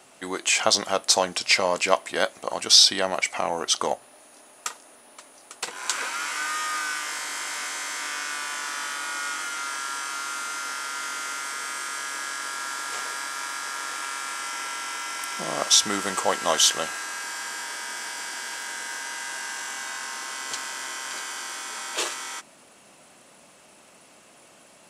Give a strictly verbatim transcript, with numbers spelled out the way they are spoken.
which hasn't had time to charge up yet, but I'll just see how much power it's got. Oh, that's moving quite nicely.